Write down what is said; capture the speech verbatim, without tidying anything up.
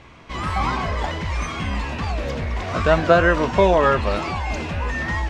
I've done better before, but